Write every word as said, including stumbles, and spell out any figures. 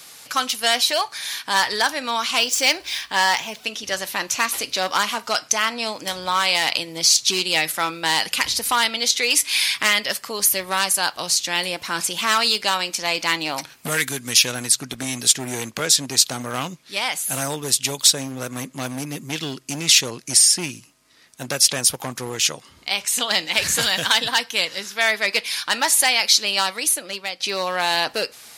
Controversial, uh, love him or hate him, uh, I think he does a fantastic job. I have got Daniel Nalaya in the studio from uh, the Catch the Fire Ministries and of course the Rise Up Australia Party. How are you going today, Daniel? Very good, Michelle, and it's good to be in the studio in person this time around. Yes. And I always joke saying that my, my middle initial is C, and that stands for controversial. Excellent, excellent. I like it. It's very, very good. I must say, actually, I recently read your uh, book,